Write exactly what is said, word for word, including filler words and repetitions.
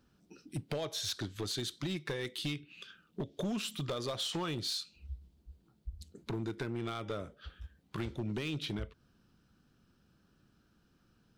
hipóteses que você explica é que o custo das ações para um determinada, para o incumbente, né,